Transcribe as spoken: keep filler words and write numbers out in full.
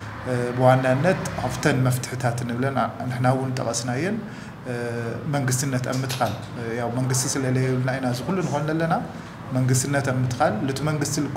بوانانت عفتن مفتوحات نبلنا نحن هون تقصناين من قصنة أمتخال يا من قصص اللي لنا ينازل كلنا هون لنا من قصنة أمتخال لتمن قص